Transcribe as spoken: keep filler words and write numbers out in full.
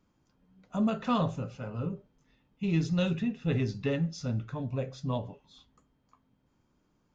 A MacArthur Fellow, he is noted for his dense and complex novels.